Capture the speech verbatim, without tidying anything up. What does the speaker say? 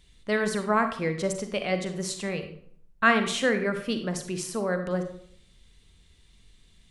There is a rock here just at the edge of the stream. I am sure your feet must be sore and blistered.